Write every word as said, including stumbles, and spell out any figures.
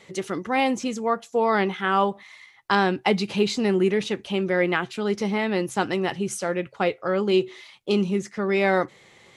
different brands he's worked for and how um, education and leadership came very naturally to him and something that he started quite early in his career.